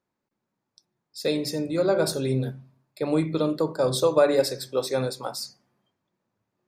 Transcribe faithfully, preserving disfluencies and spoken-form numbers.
Se incendió la gasolina, que muy pronto causó varias explosiones más.